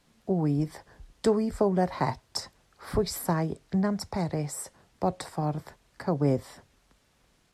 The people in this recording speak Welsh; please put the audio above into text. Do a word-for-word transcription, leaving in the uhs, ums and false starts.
Ŵydd, dwy fowler het, phwysau, nantperis, bodffordd, cywydd.